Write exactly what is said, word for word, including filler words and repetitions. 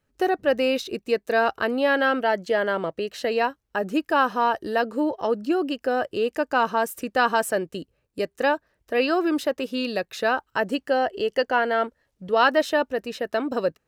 उत्तरप्रदेश इत्यत्र अन्यानां राज्यानाम् अपेक्षया अधिकाः लघु औद्योगिक एककाः स्थिताः सन्ति, यत्र त्रयोविंशतिः लक्ष अधिक एककानां द्वादश प्रतिशतं भवति।